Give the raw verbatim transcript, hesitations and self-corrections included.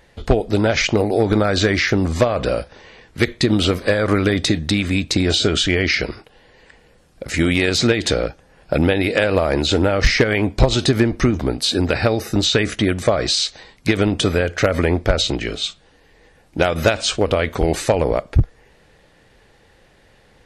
support the national organisation VADA, Victims of Air-Related D V T Association. A few years later, and many airlines are now showing positive improvements in the health and safety advice given to their travelling passengers. Now that's what I call follow-up.